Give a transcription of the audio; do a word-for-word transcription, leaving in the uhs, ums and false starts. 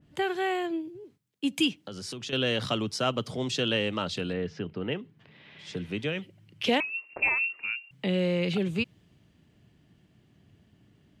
יותר איטי. אז זה סוג של חלוצה בתחום של מה? של סרטונים? של וידאוים? כן. של וידאו.